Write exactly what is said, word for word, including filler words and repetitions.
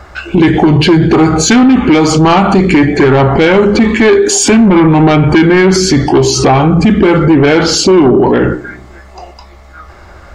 Le concentrazioni plasmatiche terapeutiche sembrano mantenersi costanti per diverse ore.